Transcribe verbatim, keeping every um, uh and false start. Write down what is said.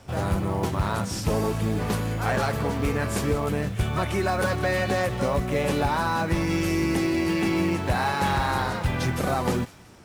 Ma solo tu hai la combinazione, ma chi l'avrebbe detto che la vita ci travo il